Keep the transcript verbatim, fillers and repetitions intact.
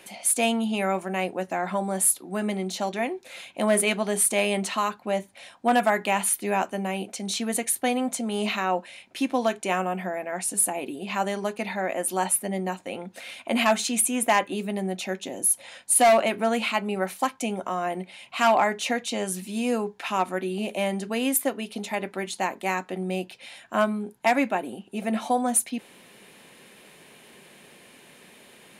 staying here overnight with our homeless women and children, and was able to stay and talk with one of our guests throughout the night. And she was explaining to me how people look down on her in our society, how they look at her as less than a nothing, and how she sees that even in the churches. So it really had me reflecting on how our churches view poverty and ways that we can try to bridge that gap and make um, everybody, even homeless people,